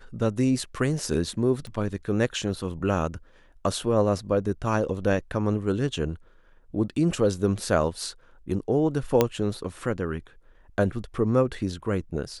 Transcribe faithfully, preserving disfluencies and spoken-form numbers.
that these princes, moved by the connections of blood, as well as by the tie of their common religion, would interest themselves in all the fortunes of Frederick, and would promote his greatness.